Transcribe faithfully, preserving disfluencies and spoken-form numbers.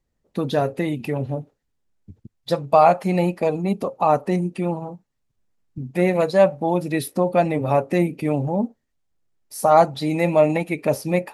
तो जाते ही क्यों हो? जब बात ही नहीं करनी तो आते ही क्यों हो? बेवजह बोझ रिश्तों का निभाते ही क्यों हो? साथ जीने मरने की कस्में